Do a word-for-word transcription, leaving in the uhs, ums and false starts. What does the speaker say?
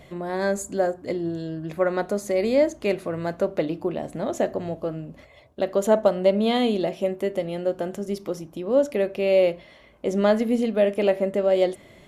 más la, el, el formato series que el formato películas, ¿no? O sea, como con la cosa pandemia y la gente teniendo tantos dispositivos, creo que es más difícil ver que la gente vaya al